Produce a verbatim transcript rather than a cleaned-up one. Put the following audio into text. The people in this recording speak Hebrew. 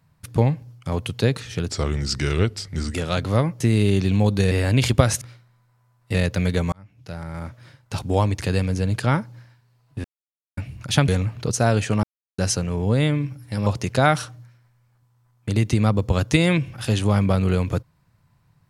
פה, האוטוטק, שלצערי נסגרת. נסגרה כבר. רציתי ללמוד, אני חיפשתי את המגמה, את התחבורה המתקדמת זה נקרא, ושם תוצאה הראשונה, דסה נעורים, אמרתי כך, מיליתי מה בפרטים, אחרי שבועיים באנו ליום פתוח.